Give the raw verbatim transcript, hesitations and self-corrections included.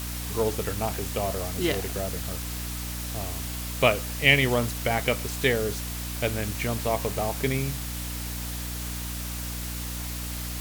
girls that are not his daughter on his yeah. way to grabbing her. Um, but Annie runs back up the stairs and then jumps off a balcony